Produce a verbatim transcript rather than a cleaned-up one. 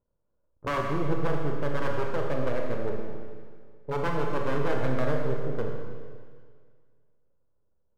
ପ୍ରାୟ ଦୁଇ ହଜାର ପୁସ୍ତକର ବେତ ସଂଗ୍ରହ କରିଅଛି ଏବଂ ଏକ ଜୈବ ଭଣ୍ଡାର ସୃଷ୍ଟି କରିଛି।